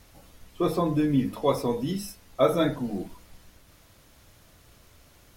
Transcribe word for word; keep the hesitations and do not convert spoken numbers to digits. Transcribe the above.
soixante-deux mille trois cent dix Azincourt